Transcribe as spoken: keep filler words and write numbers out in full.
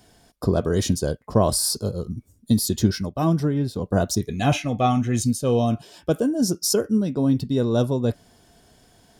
collaborations that cross uh, institutional boundaries or perhaps even national boundaries and so on. But then there's certainly going to be a level that